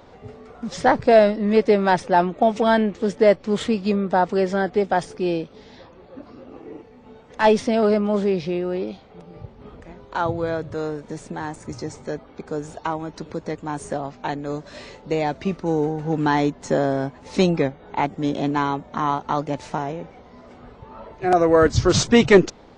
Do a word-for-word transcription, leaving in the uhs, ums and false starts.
Ça que mettez masse là, me comprendre peut-être tout filles qui me pas présenter parce que Haïtien aurait mauvais jeu, oui. I wear the, this mask is just that because I want to protect myself. I know there are people who might uh, finger at me and I'll, I'll, I'll get fired. In other words, for speaking